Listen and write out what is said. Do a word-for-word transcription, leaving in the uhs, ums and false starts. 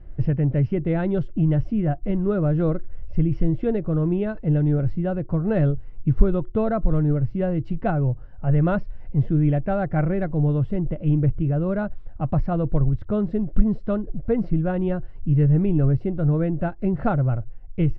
De setenta y siete años y nacida en Nueva York, se licenció en Economía en la Universidad de Cornell y fue doctora por la Universidad de Chicago. Además, en su dilatada carrera como docente e investigadora, ha pasado por Wisconsin, Princeton, Pensilvania y desde mil novecientos noventa en Harvard. Es